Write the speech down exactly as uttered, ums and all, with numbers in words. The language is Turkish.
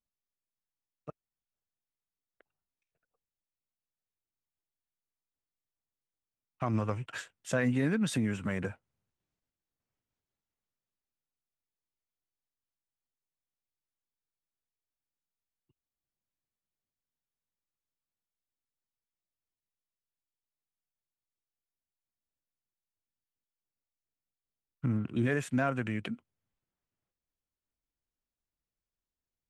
Anladım. Sen ilgilenir misin yüzmeyle? Hmm, neresi, nerede büyüdün?